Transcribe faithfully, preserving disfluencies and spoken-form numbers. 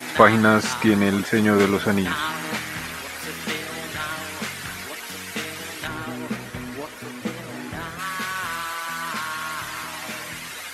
páginas tiene El Señor de los Anillos?